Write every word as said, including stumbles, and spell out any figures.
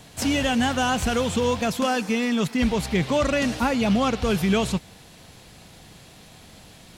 Si era nada azaroso o casual que en los tiempos que corren haya muerto el filósofo